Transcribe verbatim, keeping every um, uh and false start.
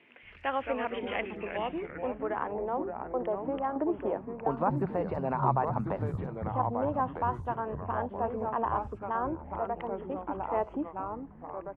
Daraufhin habe ich mich einfach beworben und wurde angenommen und seit vier Jahren bin ich hier. Und was gefällt dir an deiner Arbeit am besten? Ich habe mega Spaß daran, Veranstaltungen aller Art zu planen, da kann ich richtig kreativ sein.